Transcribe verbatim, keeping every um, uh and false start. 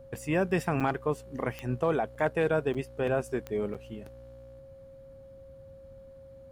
En la Universidad de San Marcos regentó la cátedra de Vísperas de Teología.